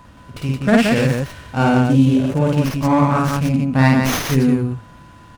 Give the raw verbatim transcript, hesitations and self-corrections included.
pressure, uh, the authorities are asking banks to